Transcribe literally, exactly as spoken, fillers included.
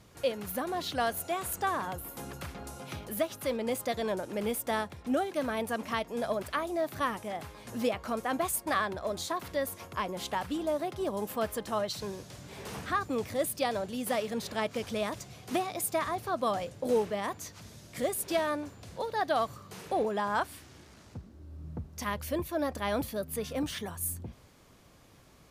Im Sommerschloss der Stars. sechzehn Ministerinnen und Minister, null Gemeinsamkeiten und eine Frage. Wer kommt am besten an und schafft es, eine stabile Regierung vorzutäuschen? Haben Christian und Lisa ihren Streit geklärt? Wer ist der Alpha-Boy? Robert? Christian? Oder doch Olaf? Tag fünfhundertdreiundvierzig im Schloss.